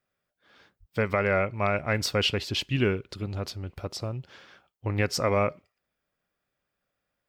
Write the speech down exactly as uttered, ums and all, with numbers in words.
weil er mal ein, zwei schlechte Spiele drin hatte mit Patzern und jetzt aber